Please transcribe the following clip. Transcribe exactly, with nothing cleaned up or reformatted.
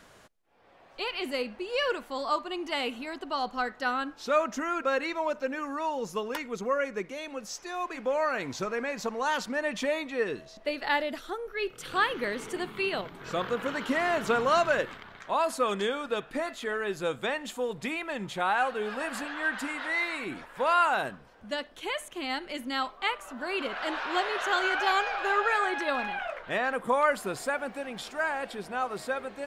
It is a beautiful opening day here at the ballpark, Don. So true, but even with the new rules, the league was worried the game would still be boring, so they made some last-minute changes. They've added hungry tigers to the field. Something for the kids, I love it. Also new, the pitcher is a vengeful demon child who lives in your T V. Fun! The Kiss Cam is now X-rated, and let me tell you, Don, they're really doing it. And of course, the seventh inning stretch is now the seventh inning.